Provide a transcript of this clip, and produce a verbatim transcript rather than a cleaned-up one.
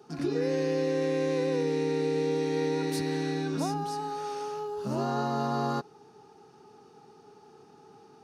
glimpse.